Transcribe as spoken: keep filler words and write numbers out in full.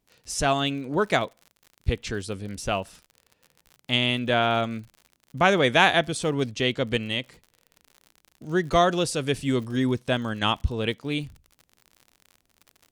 selling workout pictures of himself. And um, by the way, that episode with Jacob and Nick, regardless of if you agree with them or not politically,